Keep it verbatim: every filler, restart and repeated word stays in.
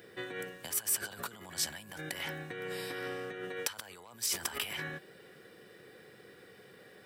優しさから来るものじゃないんだって。ただ弱虫なだけ。